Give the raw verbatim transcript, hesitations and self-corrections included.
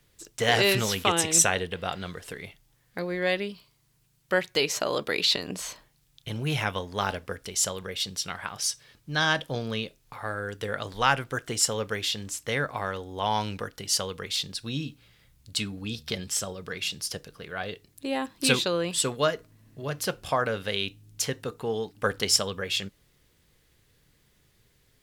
definitely gets excited about number three. Are we ready? Birthday celebrations. And we have a lot of birthday celebrations in our house. Not only are there a lot of birthday celebrations, there are long birthday celebrations. We do weekend celebrations typically, right? Yeah, so, usually. So what what's a part of a typical birthday celebration?